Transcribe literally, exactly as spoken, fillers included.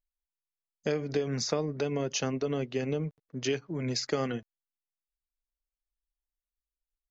Ev demsal dema çandina genim, cih û nîskan e.